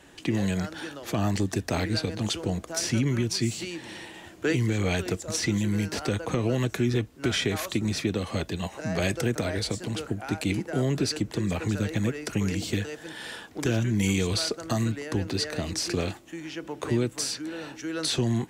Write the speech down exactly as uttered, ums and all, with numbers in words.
Bestimmungen verhandelte Tagesordnungspunkt sieben wird sich im erweiterten Sinne mit der Corona-Krise beschäftigen. Es wird auch heute noch weitere Tagesordnungspunkte geben und es gibt am Nachmittag eine dringliche der NEOS an Bundeskanzler Kurz zum